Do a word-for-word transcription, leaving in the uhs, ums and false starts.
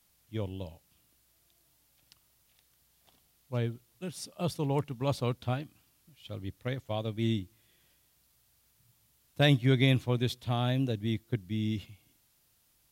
your law. Well, let's ask the Lord to bless our time. Shall we pray? Father, we thank you again for this time that we could be